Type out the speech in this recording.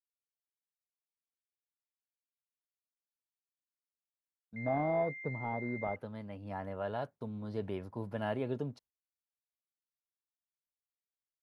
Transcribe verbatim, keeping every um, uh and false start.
मैं तुम्हारी बातों में नहीं आने वाला, तुम मुझे बेवकूफ़ बना रही, अगर तुम